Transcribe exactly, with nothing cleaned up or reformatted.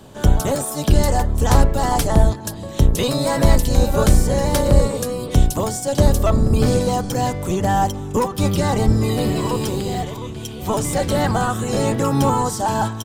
Nesse que era atrapalhar minha mente e você. Você tem família pra cuidar, o que quer em mim? Você tem marido, moça.